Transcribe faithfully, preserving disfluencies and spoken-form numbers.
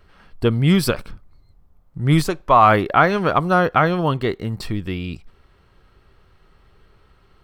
The music, music by I am I'm not I don't want to get into the